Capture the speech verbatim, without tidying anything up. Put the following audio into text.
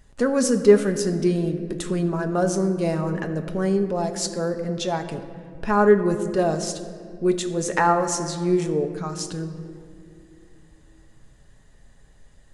There was a difference indeed between my muslin gown and the plain black skirt and jacket, powdered with dust, which was Alice's usual costume.